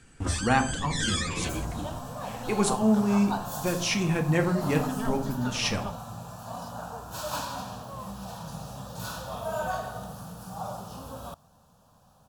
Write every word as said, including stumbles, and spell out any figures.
wrapped up in it. It was only that she had never yet broken the shell.